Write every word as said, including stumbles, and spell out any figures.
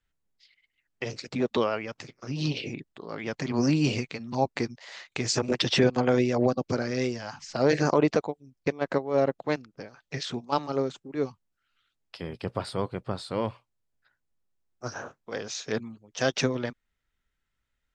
Es que, tío, todavía te lo dije, todavía te lo dije, que no, que, que ese muchacho yo no le veía bueno para ella. ¿Sabes ahorita con qué me acabo de dar cuenta? Que su mamá lo descubrió. ¿Qué, qué pasó? ¿Qué pasó? Ah, Pues el muchacho le